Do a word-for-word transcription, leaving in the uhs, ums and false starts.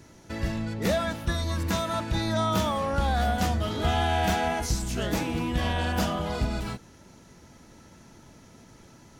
Everything is gonna be alright on the last train out.